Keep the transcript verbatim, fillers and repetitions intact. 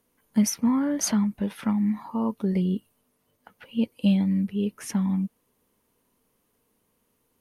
A small sample from "Hog Lee" appeared in Beck's song.